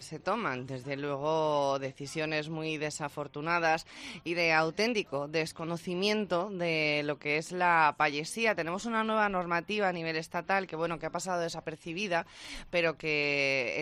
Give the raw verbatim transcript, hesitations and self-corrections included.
Se toman, desde luego, decisiones muy desafortunadas y de auténtico desconocimiento de lo que es la payesía. Tenemos una nueva normativa a nivel estatal que, bueno, que ha pasado desapercibida, pero que